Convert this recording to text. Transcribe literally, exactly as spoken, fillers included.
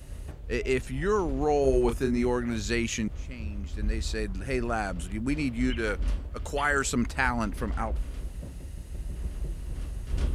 If your role within the organization changed and they said, hey, Labs, we need you to acquire some talent from out